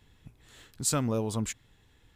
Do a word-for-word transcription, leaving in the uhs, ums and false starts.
At some levels, I'm sure